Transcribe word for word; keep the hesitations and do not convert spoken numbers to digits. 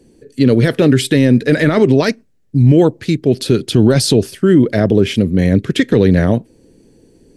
you know, we have to understand, and, and I would like more people to, to wrestle through abolition of man, particularly now.